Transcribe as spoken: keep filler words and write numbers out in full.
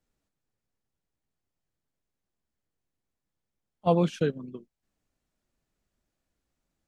অবশ্যই বন্ধু।